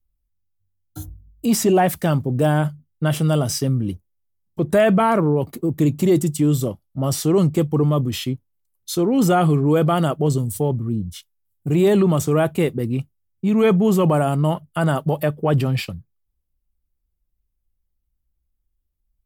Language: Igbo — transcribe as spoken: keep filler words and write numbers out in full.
isi Life Camp gaa National Assembly, pụta ebe a rụrụ okirikiri etiti ụzọ ma soro nke Poromabushi, soro ụzọ ahụ ruo ebe a na-akpọ Zone four Bridge, rie elu ma soro aka ekpe gị iru ebe ụzọ gbara anọ a na-akpọ Ekwa Junction.